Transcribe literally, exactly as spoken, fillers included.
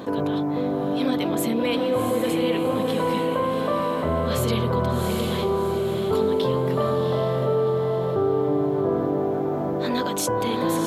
方、今でも鮮明に思い出されるこの記憶、忘れることのできないこの記憶。花が散っています。